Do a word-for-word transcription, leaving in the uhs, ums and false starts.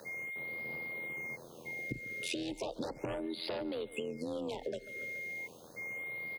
處則一般，雖未至於壓力。